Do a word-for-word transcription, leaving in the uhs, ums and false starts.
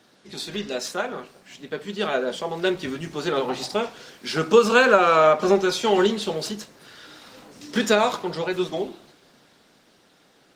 que celui de la salle. Je n'ai pas pu dire à la charmante dame qui est venue poser l'enregistreur, je poserai la présentation en ligne sur mon site plus tard, quand j'aurai deux secondes.